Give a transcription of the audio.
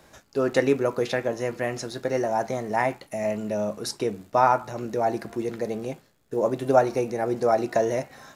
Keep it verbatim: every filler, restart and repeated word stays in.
तो चलिए ब्लॉग को स्टार्ट करते हैं फ्रेंड्स। सबसे पहले लगाते हैं लाइट एंड उसके बाद हम दिवाली का पूजन करेंगे। तो अभी तो दिवाली का एक दिन, अभी दिवाली कल है,